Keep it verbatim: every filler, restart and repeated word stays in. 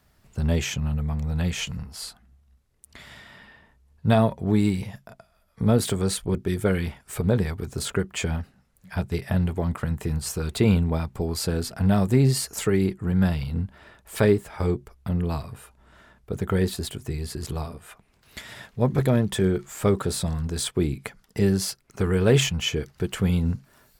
the nation and among the nations. Now, we, most of us would be very familiar with the scripture at the end of First Corinthians thirteen, where Paul says, "And now these three remain, faith, hope, and love. But the greatest of these is love." What we're going to focus on this week is the relationship between